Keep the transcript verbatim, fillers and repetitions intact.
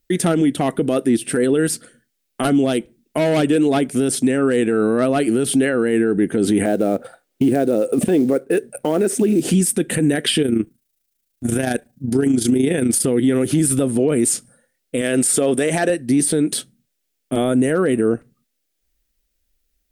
every time we talk about these trailers, I'm like, oh, I didn't like this narrator, or I like this narrator because he had a he had a thing. But it, honestly, he's the connection that brings me in. So, you know, he's the voice. And so they had a decent uh, narrator